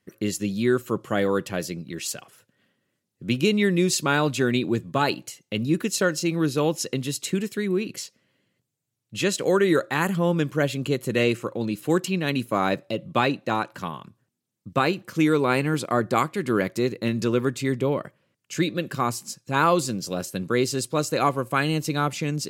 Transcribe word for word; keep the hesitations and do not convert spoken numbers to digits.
is the year for prioritizing yourself. Begin your new smile journey with Byte, and you could start seeing results in just two to three weeks. Just order your at-home impression kit today for only fourteen ninety-five dollars at byte dot com. Byte clear aligners are doctor-directed and delivered to your door. Treatment costs thousands less than braces, plus they offer financing options